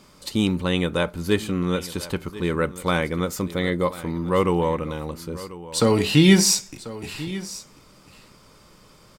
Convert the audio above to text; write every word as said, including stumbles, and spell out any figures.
team playing at that position, and that's just typically a red flag, and that's something I got from Roto World analysis. So he's so he's